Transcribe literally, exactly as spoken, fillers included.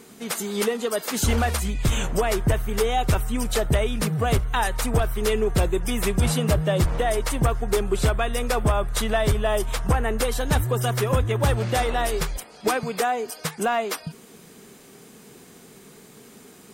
Ilenje batifishi mati white afilea ka future daily bright ati wafinenuka the busy wishing that I die tiba kubembusha balenga wa chila ilai bwana ndesha nafiko safi okay why would I lie why would I lie